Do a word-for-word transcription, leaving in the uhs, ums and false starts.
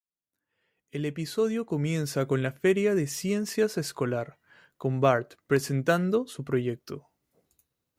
El episodio comienza con la feria de ciencias escolar, con Bart presentando su proyecto.